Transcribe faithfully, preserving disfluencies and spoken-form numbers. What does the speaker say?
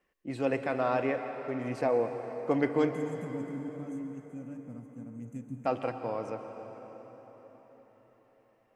Isole Canarie, quindi diciamo come continente potrebbe quasi mettere, però chiaramente è tutt'altra cosa.